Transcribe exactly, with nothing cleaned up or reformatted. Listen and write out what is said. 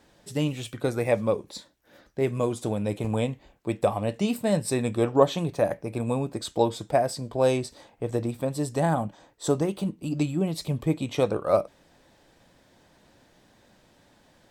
It's dangerous because they have modes. They have modes to win. They can win with dominant defense and a good rushing attack. They can win with explosive passing plays if the defense is down. So they can the units can pick each other up.